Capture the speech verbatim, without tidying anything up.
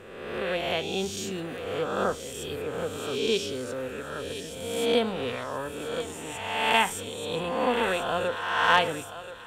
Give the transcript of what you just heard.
into fishes or other items